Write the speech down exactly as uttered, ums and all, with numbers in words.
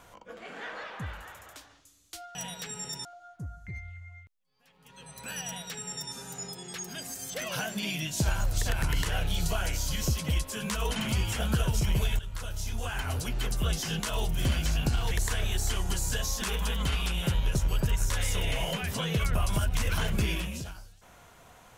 I need it, chop, chop, Miyagi Vice. You should get to know me. I cut you in to cut you out. We can play Shinobi. They say it's a recession, even then. That's what they say. So I don't play about my dick. I need